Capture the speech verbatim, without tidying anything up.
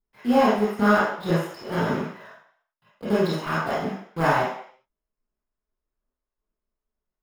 Yeah, it's it's not just, um it doesn't just happen. Right.